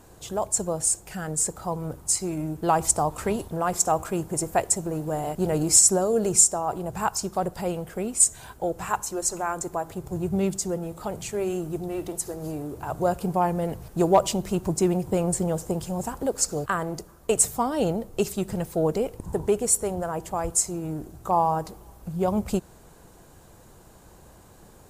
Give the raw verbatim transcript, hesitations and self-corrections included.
Lots of us can succumb to lifestyle creep. Lifestyle creep is effectively where, you know, you slowly start, you know, perhaps you've got a pay increase, or perhaps you are surrounded by people, you've moved to a new country, you've moved into a new uh, work environment, you're watching people doing things and you're thinking, oh, that looks good. And it's fine if you can afford it. The biggest thing that I try to guard young people